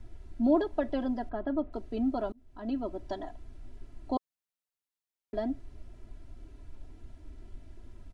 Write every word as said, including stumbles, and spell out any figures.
மூடப்பட்டிருந்த கதவுக்கு பின்புறம் அணிவகுத்தனர்.